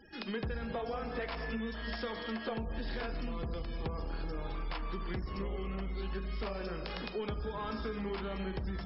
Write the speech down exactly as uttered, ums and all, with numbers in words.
Mit deinen Bauerntexten wirst du schaffen, Songs dich retten. Motherfucker, du bringst nur unnötige Zeilen, ohne Pointe, nur damit sie